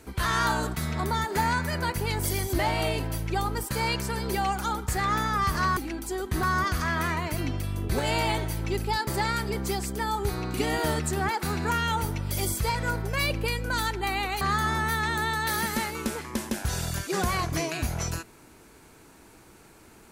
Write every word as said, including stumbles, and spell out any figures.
Out on my love and my kissing, make your mistakes on your own time. You took mine. When you come down, you just know good to have around instead of making money. You had me.